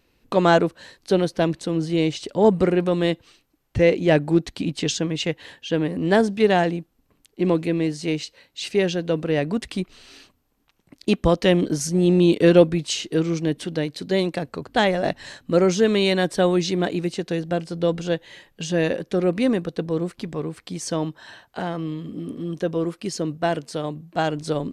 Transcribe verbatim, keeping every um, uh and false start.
komarów, co nas tam chcą zjeść. Obrywamy te jagódki i cieszymy się, że my nazbierali i możemy zjeść świeże, dobre jagódki i potem z nimi robić różne cuda i cudeńka, koktajle. Mrożymy je na całą zimę i wiecie, to jest bardzo dobrze, że to robimy, bo te borówki, borówki są, um, te borówki są bardzo, bardzo